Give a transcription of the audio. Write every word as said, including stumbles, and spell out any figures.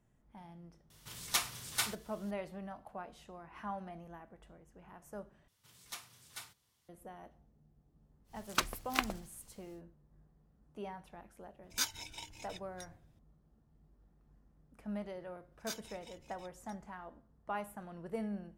And the problem there is we're not quite sure how many laboratories we have. So is that as a response to the anthrax letters that were committed or perpetrated, that were sent out by someone within